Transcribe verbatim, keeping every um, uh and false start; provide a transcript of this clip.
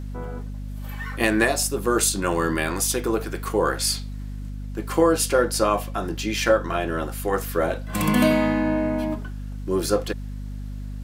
And that's the verse to Nowhere Man. Let's take a look at the chorus. The chorus starts off on the G sharp minor on the fourth fret, moves up to